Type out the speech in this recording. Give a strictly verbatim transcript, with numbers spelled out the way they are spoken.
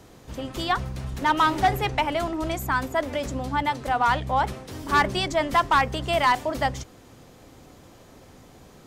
किया। नामांकन से पहले उन्होंने सांसद बृजमोहन अग्रवाल और भारतीय जनता पार्टी के रायपुर दक्षिण